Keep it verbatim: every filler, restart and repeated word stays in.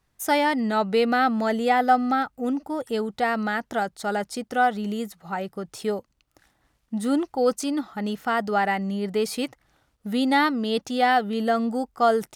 सय नब्बेमा मलयालममा उनको एउटा मात्र चलचित्र रिलिज भएको थियो, जुन कोचिन हनिफाद्वारा निर्देशित विना मेटिया विलङ्गुकल थियो।